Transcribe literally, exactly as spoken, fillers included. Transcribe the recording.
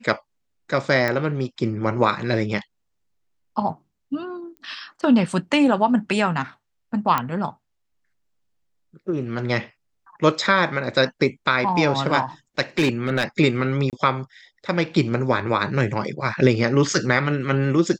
กับกาแฟแล้วมันมีกลิ่นหวานๆอะไรเงี้ยอ๋ออืมส่วนใหญ่ฟรุตตี้เราว่ามันเปรี้ยวนะมันหวานด้วยเหรอกลิ่นมันไงรสชาติมันอาจจะติดปลายอ๋อเปรี้ยวใช่เหรอป่ะแต่กลิ่นมันอะกลิ่นมันมีความทำไมกลิ่นมันหวานหวานหน่อยหน่อยวะอะไรเงี้ยรู้สึกนะมันมันรู้สึก